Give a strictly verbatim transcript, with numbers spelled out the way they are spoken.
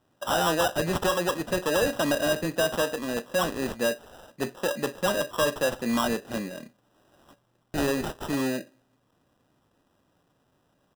I don't know what, I just don't know what you take away from it, and I think that's ultimately the point, is that the, the point of protest, in my opinion, is to